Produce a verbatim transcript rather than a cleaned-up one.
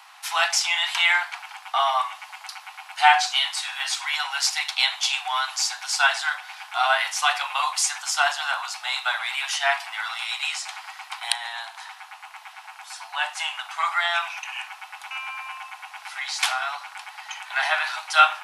Flex unit here, um, patched into this realistic M G one synthesizer. Uh, it's like a Moog synthesizer that was made by Radio Shack in the early eighties. And selecting the program, freestyle, and I have it hooked up